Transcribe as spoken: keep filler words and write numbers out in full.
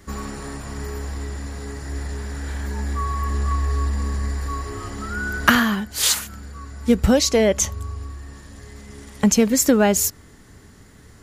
Ah, you pushed it. And here bist du, weil es